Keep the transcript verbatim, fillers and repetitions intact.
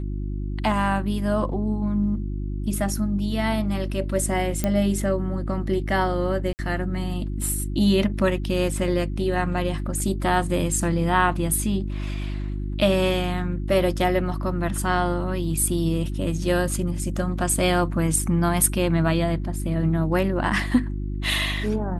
Ha habido un, quizás un día en el que pues a él se le hizo muy complicado dejarme s- ir porque se le activan varias cositas de soledad y así. Em, pero ya lo hemos conversado y si es que yo si necesito un paseo, pues no es que me vaya de paseo y no vuelva.